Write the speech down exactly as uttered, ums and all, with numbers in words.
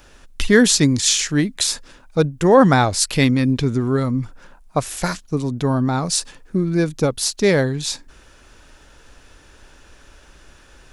Piercing shrieks. A dormouse came into the room, a fat little dormouse who lived upstairs.